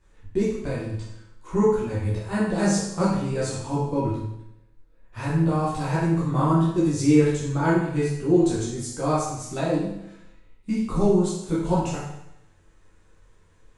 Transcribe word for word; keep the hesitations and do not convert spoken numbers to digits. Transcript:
big-bellied, crook-legged, and as ugly as a hobgoblin. And after having commanded the vizier to marry his daughter to this ghastly slave, he caused the contract.